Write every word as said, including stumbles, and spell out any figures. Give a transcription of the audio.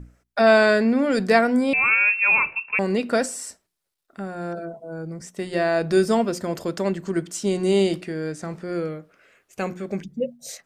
Euh, nous, le dernier en Écosse. Euh, donc c'était il y a deux ans parce qu'entre-temps, du coup, le petit est né et que c'est un peu, euh, c'était un peu compliqué.